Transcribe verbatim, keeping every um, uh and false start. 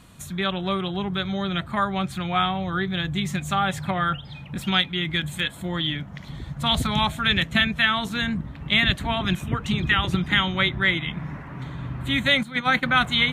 To be able to load a little bit more than a car once in a while, or even a decent sized car, this might be a good fit for you. It's also offered in a ten thousand and a twelve and fourteen thousand pound weight rating. A few things we like about the